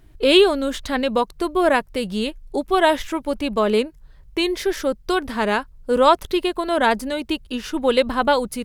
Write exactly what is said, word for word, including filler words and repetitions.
এই অনুষ্ঠানে বক্তব্য রাখতে গিয়ে উপরাষ্ট্রপতি বলেন, তিনশো সত্তর ধারা রদটিকে কোনও রাজনৈতিক ইস্যু বলে ভাবা উচিত